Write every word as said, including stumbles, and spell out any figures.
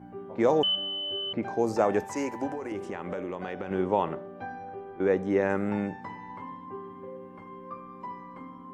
aki ahhoz hozzá, hogy a cég buborékján belül, amelyben ő van, ő egy ilyen